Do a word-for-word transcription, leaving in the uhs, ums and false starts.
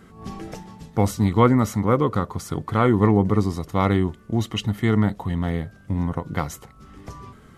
Posljednjih godina sam gledao kako se u kraju vrlo brzo zatvaraju uspešne firme kojima je umro gazda.